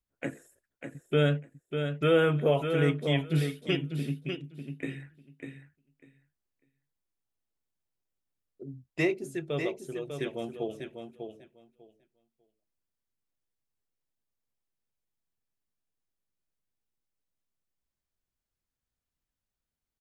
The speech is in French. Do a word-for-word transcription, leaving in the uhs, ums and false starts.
Peu, peu, peu importe l'équipe. Dès que c'est pas Barcelone, c'est bon pour moi.